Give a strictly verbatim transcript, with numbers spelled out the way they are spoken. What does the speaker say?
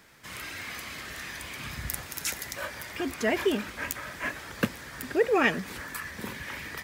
Good doggy. Good one.